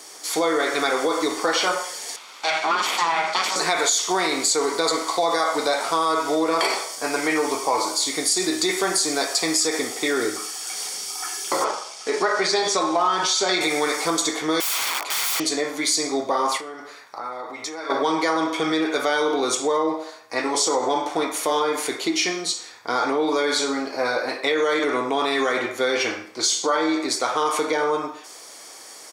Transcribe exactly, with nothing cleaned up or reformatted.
flow rate no matter what your pressure. It doesn't have a screen, so it doesn't clog up with that hard water and the mineral deposits. You can see the difference in that ten second period. It represents a large saving when it comes to commercial in every single bathroom. Uh, we do have a one gallon per minute available as well, and also a one point five for kitchens, uh, and all of those are in uh, an aerated or non-aerated version. The spray is the half a gallon.